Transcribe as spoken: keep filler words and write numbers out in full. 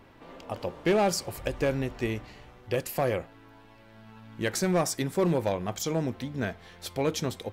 a to Pillars of Eternity Deadfire. Jak jsem vás informoval na přelomu týdne, společnost